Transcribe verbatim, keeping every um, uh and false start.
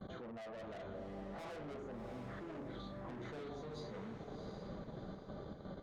to another level. Algorithm improves control system